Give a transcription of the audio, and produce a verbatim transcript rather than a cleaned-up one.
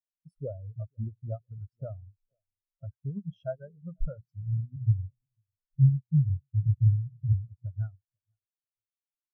This way, after looking up at the sky, I saw the shadow of a person in the window, in the field of the house.